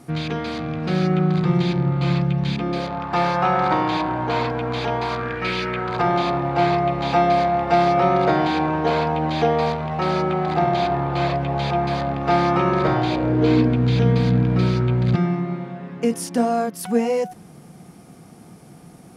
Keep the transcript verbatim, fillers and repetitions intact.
It starts with